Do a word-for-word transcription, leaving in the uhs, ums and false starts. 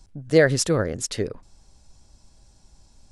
They're historians, too.